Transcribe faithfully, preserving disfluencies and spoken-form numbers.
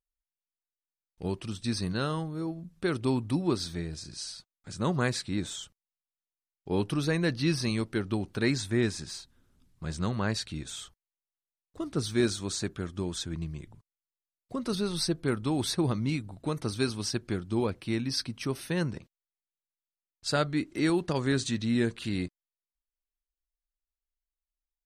Outros dizem, não, eu perdoo duas vezes, mas não mais que isso. Outros ainda dizem, eu perdoo três vezes, mas não mais que isso. Quantas vezes você perdoa o seu inimigo? Quantas vezes você perdoa o seu amigo? Quantas vezes você perdoa aqueles que te ofendem? Sabe, eu talvez diria que